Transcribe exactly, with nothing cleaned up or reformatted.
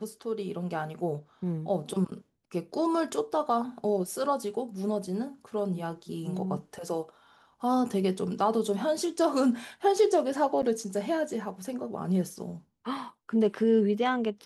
스토리 이런 게 아니고, 음. 어, 좀, 이렇게 꿈을 쫓다가, 어, 쓰러지고 무너지는 그런 이야기인 것 음. 같아서, 아, 되게 좀, 나도 좀 현실적인, 현실적인 사고를 진짜 해야지 하고 생각 많이 했어. 근데 그 위대한 게